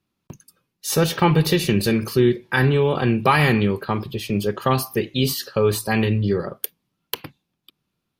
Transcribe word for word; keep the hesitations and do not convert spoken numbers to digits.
Such competitions include annual and biannual competitions across the East Coast and in Europe.